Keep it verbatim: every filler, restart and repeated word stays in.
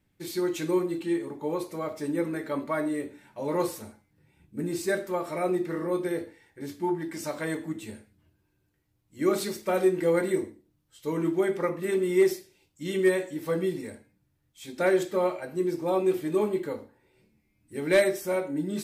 всего чиновники руководства акционерной компании «Алроса», Министерства охраны природы Республики Саха-Якутия. Иосиф Сталин говорил, что у любой проблемы есть имя и фамилия. Считаю, что одним из главных виновников является министр